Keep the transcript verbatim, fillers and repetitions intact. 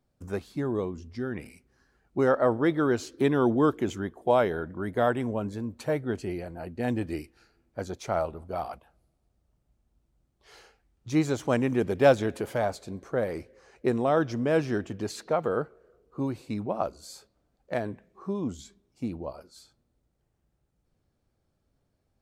the hero's journey, where a rigorous inner work is required regarding one's integrity and identity as a child of God. Jesus went into the desert to fast and pray, in large measure to discover who he was and whose he was.